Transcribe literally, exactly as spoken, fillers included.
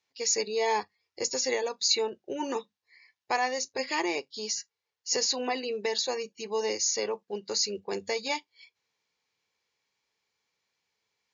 que sería, esta sería la opción uno. Para despejar X, se suma el inverso aditivo de cero punto cincuenta y.